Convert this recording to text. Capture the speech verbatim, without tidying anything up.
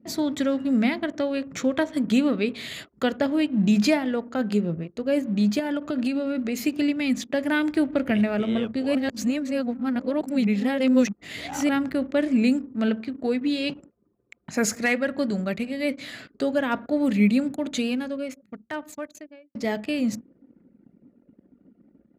सोच रहा हूँ कि मैं करता हूँ एक छोटा-सा गिव अवे, करता हूँ एक डीजे आलोक का गिव अवे। तो गाइस डीजे आलोक का गिव अवे बेसिकली मैं इंस्टाग्राम के ऊपर करने वाला हूँ, मतलब कि गाइस नेम से ना करो कोई इंस्टाग्राम के ऊपर लिंक, मतलब कि कोई भी एक सब्सक्राइबर को दूँगा, ठीक है गाइस? तो अगर आपको वो रिडीम कोड चाहिए ना तो गाइस फटाफट से गाइस जाके इंस